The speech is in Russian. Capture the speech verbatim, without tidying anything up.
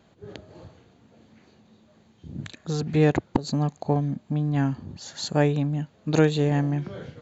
сбер познакомь меня со своими друзьями